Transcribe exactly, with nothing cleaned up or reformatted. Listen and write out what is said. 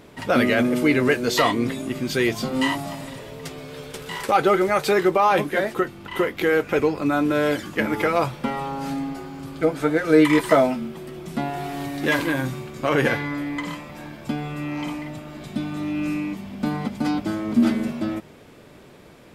Then again, if we'd have written the song, you can see it. Right, Doug, I'm going to have to say goodbye. Okay. Quick, quick uh, pedal and then uh, get in the car. Don't forget to leave your phone. Yeah, yeah. Oh, yeah.